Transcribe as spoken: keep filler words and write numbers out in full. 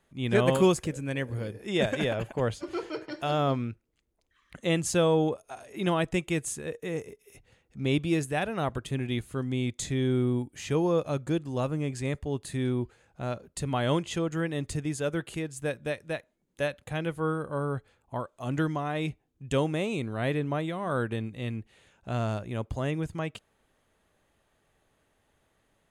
You know, they're the coolest kids in the neighborhood. Yeah, yeah, of course. um, and so, uh, you know, I think it's it, maybe is that an opportunity for me to show a, a good, loving example to uh, to my own children and to these other kids that that that that kind of are are, are under my domain, right, in my yard, and and uh, you know, playing with my kids.